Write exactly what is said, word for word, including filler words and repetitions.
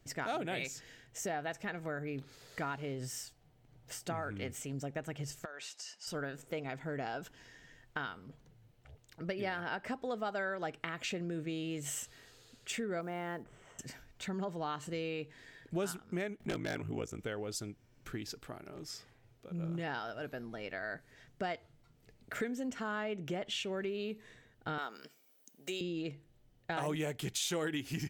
Scott. Oh, nice. So that's kind of where he got his start. Mm-hmm. It seems like that's like his first sort of thing I've heard of. Um, but yeah, yeah, a couple of other like action movies, True Romance, Terminal Velocity. Was um, Man, no, Man Who Wasn't There wasn't pre-Sopranos. But, uh, no, that would have been later. But Crimson Tide, Get Shorty, um, the... Uh, oh, yeah, Get Shorty. He,